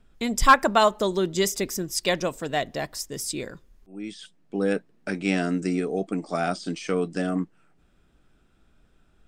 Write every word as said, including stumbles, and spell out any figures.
And talk about the logistics and schedule for that Dex this year. We split, again, the open class and showed them